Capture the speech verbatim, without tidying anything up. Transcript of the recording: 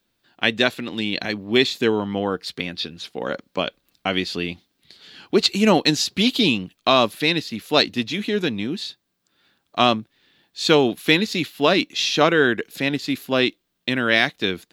I definitely, I wish there were more expansions for it, but obviously, which, you know, and speaking of Fantasy Flight, did you hear the news? Um, so Fantasy Flight shuttered Fantasy Flight Interactive